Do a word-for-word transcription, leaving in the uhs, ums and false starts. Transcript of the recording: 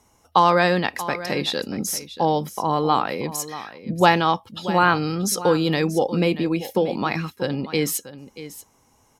our own expectations, our own expectations of our lives, of our lives when our plans, when our plans or, you know, what maybe you know, we what thought might happen, thought might is, happen is